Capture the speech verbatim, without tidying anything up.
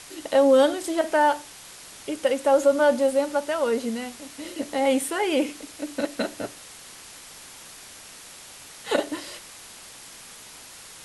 É um ano e você já está está, está usando de exemplo até hoje, né? É isso aí.